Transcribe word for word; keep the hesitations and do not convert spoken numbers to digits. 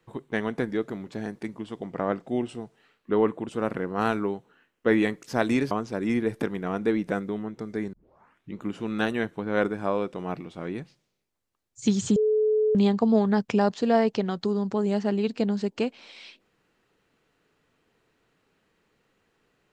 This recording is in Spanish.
Ju- Tengo entendido que mucha gente incluso compraba el curso, luego el curso era re malo, pedían salir, estaban salir y les terminaban debitando un montón de dinero, incluso un año después de haber dejado de tomarlo, ¿sabías? Sí, sí, ponían como una cláusula de que no tú no podías salir, que no sé qué.